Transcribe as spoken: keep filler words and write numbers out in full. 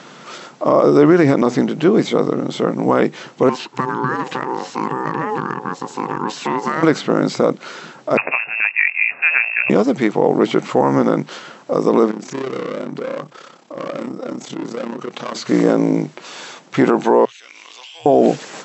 Uh, they really had nothing to do with each other in a certain way, but it's but a lifetime of theater and English theater was through that experience that I, the other people, Richard Foreman and uh, the Living Theater, and, uh, uh, and and through Zeno Kotowski and Peter Brook and the whole